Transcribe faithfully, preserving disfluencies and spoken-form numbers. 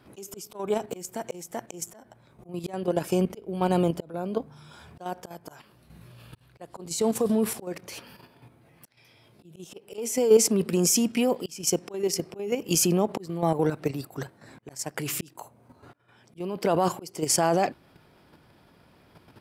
esta historia, esta, esta, esta, humillando a la gente, humanamente hablando, ta, ta, ta. La condición fue muy fuerte. Y dije, ese es mi principio, y si se puede, se puede, y si no, pues no hago la película, la sacrifico. Yo no trabajo estresada.